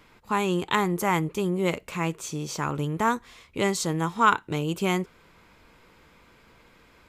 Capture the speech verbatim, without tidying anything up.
欢迎按赞、订阅、开启小铃铛。愿神的话每一天